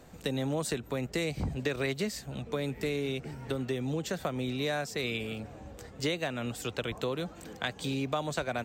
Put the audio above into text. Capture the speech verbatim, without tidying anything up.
Tenemos el Puente de Reyes, un puente donde muchas familias eh, llegan a nuestro territorio. Aquí vamos a garantizar